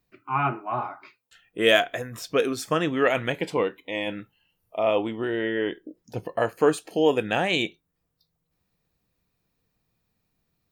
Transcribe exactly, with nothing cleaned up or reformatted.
on lock. Yeah, and but it was funny. We were on Mechatork, and uh, we were the, our first pull of the night.